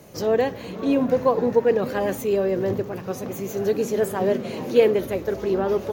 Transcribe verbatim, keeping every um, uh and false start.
Y un poco, un poco enojada, sí, obviamente, por las cosas que se dicen. Yo quisiera saber quién del sector privado